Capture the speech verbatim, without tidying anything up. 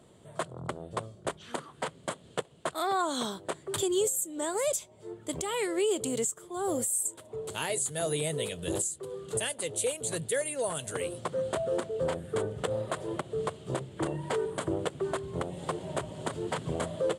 Oh, can you smell it? The diarrhea dude is close. I smell the ending of this. Time to change the dirty laundry.